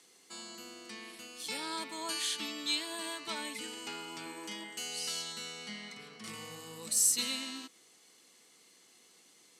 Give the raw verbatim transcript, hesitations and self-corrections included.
Я больше не боюсь осень.